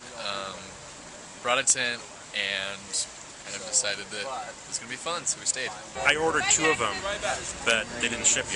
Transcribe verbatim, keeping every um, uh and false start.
um, brought a tent, and kind of decided that it was going to be fun, so we stayed. I ordered two of them, but they didn't ship yet.